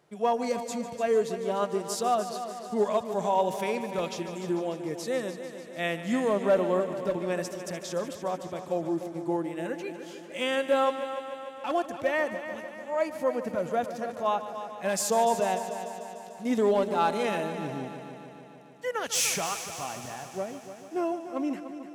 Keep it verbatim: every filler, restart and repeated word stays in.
While we have two players in Yanda and Suggs who are up for Hall of Fame induction, and neither one gets in, and you're on Red Alert with the W N S T Tech Service, brought to you by Cole Roofing and Gordian Energy. And um, I went to bed, like right before I went to bed, it was right after ten o'clock, and I saw that neither one got in. Mm-hmm. You're not shocked by that, right? No, I mean,